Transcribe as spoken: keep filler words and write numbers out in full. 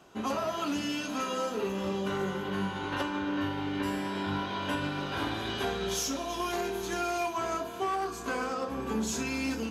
I'll live alone. So if your world falls down, you can see the